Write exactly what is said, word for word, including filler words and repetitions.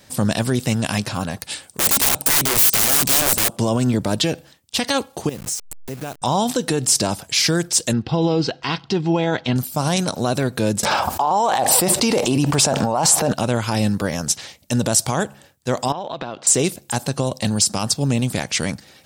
from everything iconic. Ready to upgrade your style game without blowing your budget? Check out Quince. They've got all the good stuff, shirts and polos, activewear, and fine leather goods, all at fifty to eighty percent less than other high-end brands. And the best part? They're all about safe, ethical, and responsible manufacturing.